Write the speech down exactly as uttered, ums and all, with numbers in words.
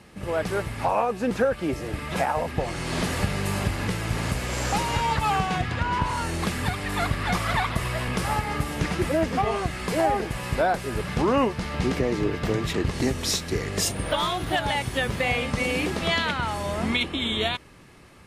Collector, hogs and turkeys in California. Oh my God! That is a brute. You guys are a bunch of dipsticks. Bone collector, baby. Meow. Me, yeah.